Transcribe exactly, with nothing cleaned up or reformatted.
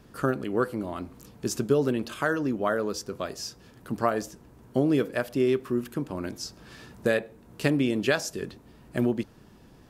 currently working on is to build an entirely wireless device comprised only of F D A-approved components that can be ingested and will be